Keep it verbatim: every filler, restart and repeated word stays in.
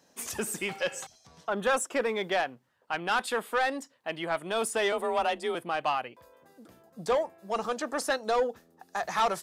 to see this. I'm just kidding again. I'm not your friend, and you have no say over what I do with my body. Don't one hundred percent know how to